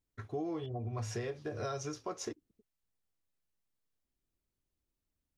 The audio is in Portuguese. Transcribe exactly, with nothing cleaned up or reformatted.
marcou em alguma série, às vezes pode ser.